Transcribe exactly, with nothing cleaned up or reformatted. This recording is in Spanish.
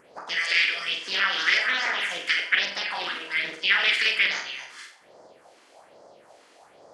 La erudición libro se interpreta como animaciones literarias.